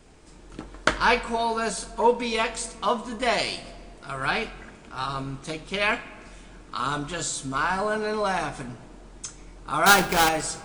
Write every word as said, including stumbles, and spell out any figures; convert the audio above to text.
I call this O B X of the day. All right? Um, take care. I'm just smiling and laughing. All right, guys.